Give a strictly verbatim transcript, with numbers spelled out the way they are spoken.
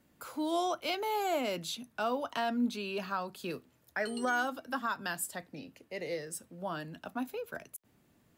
Cool image. O M G, how cute. I love the hot mess technique. It is one of my favorites.